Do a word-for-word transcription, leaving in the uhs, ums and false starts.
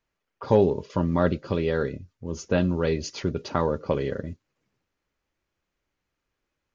Coal from Mardy Colliery was then raised through the Tower Colliery.